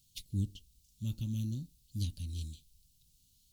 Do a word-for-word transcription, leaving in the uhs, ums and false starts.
Kuot makamano nyaka nene.